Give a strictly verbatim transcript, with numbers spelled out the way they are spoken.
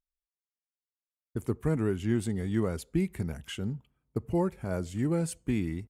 If the printer is using a U S B connection, the port has U S B